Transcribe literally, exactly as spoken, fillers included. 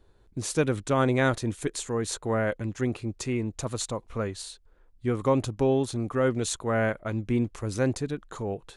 Instead of dining out in Fitzroy Square and drinking tea in Tavistock Place, you have gone to balls in Grosvenor Square and been presented at court.